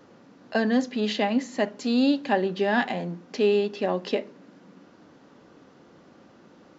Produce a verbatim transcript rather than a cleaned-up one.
Ernest P Shanks, Siti Khalijah and Tay Teow Kiat